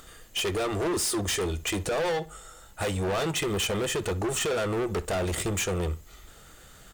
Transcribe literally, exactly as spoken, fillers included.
שגם הוא סוג של צ'י טהור, היואן שמשמש את הגוף שלנו בתהליכים שונים.